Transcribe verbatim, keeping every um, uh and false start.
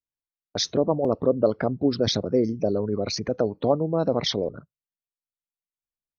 Es troba molt a prop del campus de Sabadell de la Universitat Autònoma de Barcelona.